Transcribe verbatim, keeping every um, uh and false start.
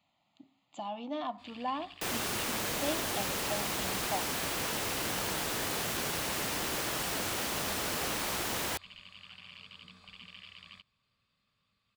Zarina Abdullah, Lee Choo Seng, and Ng Teng Fong.